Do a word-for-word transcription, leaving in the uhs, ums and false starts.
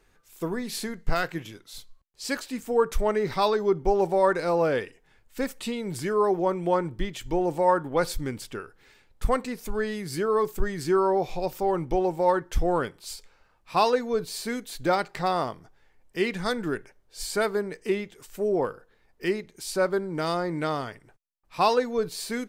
Three suit packages. sixty-four twenty Hollywood Boulevard, L A. fifteen thousand eleven Beach Boulevard, Westminster. twenty-three thousand thirty Hawthorne Boulevard, Torrance. Hollywood Suits dot com. eight hundred, seven eight four, eight seven nine nine. Hollywood Suits